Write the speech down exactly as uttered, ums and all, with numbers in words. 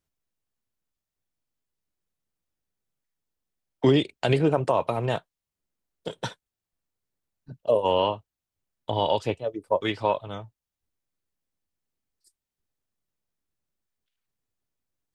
อุ๊ยอันนี้คือคำตอบป่ะครับเนี่ยอ๋ออ๋อโอเคแค่วิเคราะห์วิเคราะห์เนอะ